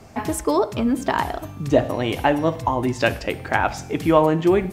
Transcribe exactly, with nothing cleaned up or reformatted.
Back to school in style. Definitely. I love all these duct tape crafts. If you all enjoyed